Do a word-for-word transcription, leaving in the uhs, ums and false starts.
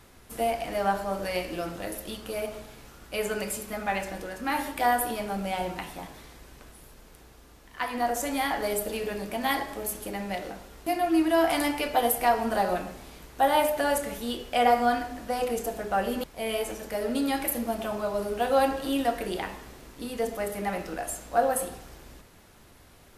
debajo de Londres y que es donde existen varias criaturas mágicas y en donde hay magia. Hay una reseña de este libro en el canal por si quieren verlo. Tiene un libro en el que parezca un dragón. Para esto escogí Eragon de Christopher Paolini. Es acerca de un niño que se encuentra un huevo de un dragón y lo cría y después tiene aventuras o algo así.